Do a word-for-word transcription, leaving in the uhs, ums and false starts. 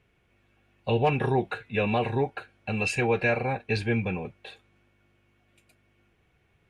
El bon ruc i el mal ruc, en la seua terra és ben venut.